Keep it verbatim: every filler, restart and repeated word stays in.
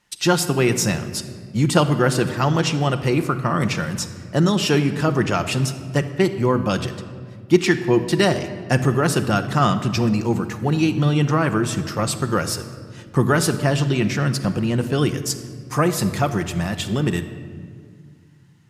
Just the way it sounds. You tell Progressive how much you want to pay for car insurance, and they'll show you coverage options that fit your budget. Get your quote today at Progressive dot com to join the over twenty-eight million drivers who trust Progressive. Progressive Casualty Insurance Company and Affiliates. Price and coverage match limited